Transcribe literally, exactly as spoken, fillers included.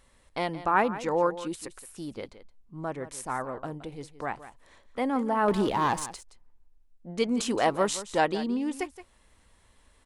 "And by George, you succeeded," muttered Cyril under his breath. Then aloud he asked, "Didn't you ever study music?"